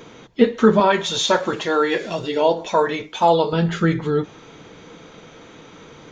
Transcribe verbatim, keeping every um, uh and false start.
It provides the secretariat of the All-Party Parliamentary Group.